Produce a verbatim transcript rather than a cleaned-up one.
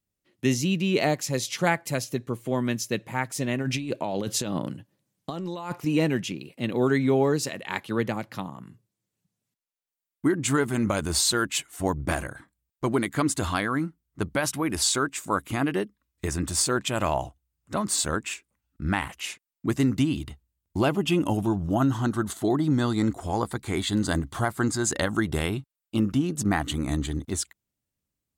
The Z D X has track-tested performance that packs an energy all its own. Unlock the energy and order yours at Acura dot com. We're driven by the search for better. But when it comes to hiring, the best way to search for a candidate isn't to search at all. Don't search. Match with Indeed. Leveraging over one hundred forty million qualifications and preferences every day, Indeed's matching engine is